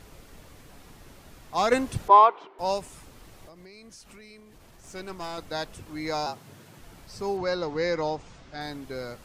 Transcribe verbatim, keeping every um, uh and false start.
aren't part of a mainstream cinema that we are so well aware of and uh,